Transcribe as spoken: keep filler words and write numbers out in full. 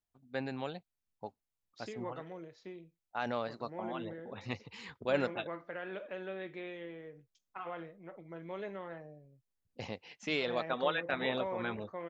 ¿Venden mole? ¿O Sí, hacen mole? guacamole, sí. Ah, no, es Guacamole, guacamole. muy... Bueno, Bueno, ta- gua- pero es lo, es lo de que... Ah, vale, no, el mole no es... sí, el eh, con, guacamole con, también lo con, comemos.